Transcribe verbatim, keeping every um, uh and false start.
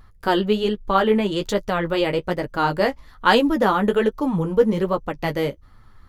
கல்வியில் பாலின ஏற்றத்தாழ்வை அடைப்பதற்காக ஐம்பது ஆண்டுகளுக்கும் முன்பு நிறுவப்பட்டது.